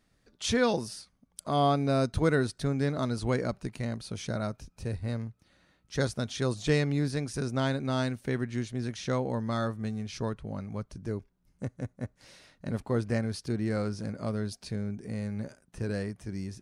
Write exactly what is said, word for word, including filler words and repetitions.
Chills on uh, Twitter is tuned in on his way up to camp, so shout out to him. Chestnut Chills. J M Musing says nine at nine, favorite Jewish music show or Marv Minion short one, what to do. And, of course, Danu Studios and others tuned in today to these